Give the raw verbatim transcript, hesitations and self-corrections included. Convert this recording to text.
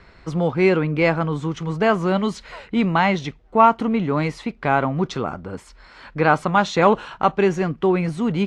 morreram em guerra nos últimos dez anos e mais de quatro milhões ficaram mutiladas. Graça Machel apresentou em Zurique